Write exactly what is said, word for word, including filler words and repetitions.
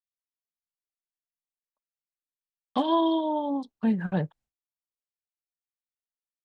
ああ、はいはい。